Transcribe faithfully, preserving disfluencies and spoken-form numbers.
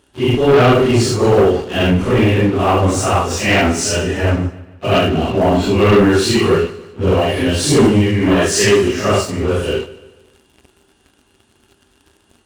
He pulled out a piece of gold and putting it in Avalonsata's hands said to him, I do not want to learn your secret, though I can assume you might safely trust me with it.